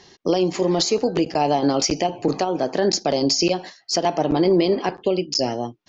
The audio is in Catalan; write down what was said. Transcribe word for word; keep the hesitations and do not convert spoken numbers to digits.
La informació publicada en el citat portal de transparència serà permanentment actualitzada.